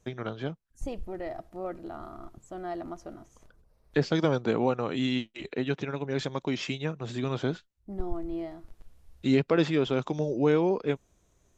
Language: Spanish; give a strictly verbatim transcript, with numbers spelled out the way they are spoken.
ignorancia. Sí, por, eh, por la zona del Amazonas. Exactamente, bueno, y ellos tienen una comida que se llama coxinha, no sé si conoces. No, ni idea. Y es parecido, eso es como un huevo